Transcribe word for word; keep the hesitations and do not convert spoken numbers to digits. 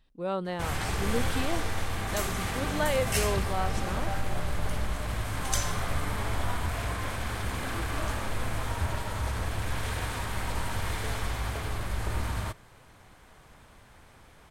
Well now, you look here. That was a good lay of yours last night.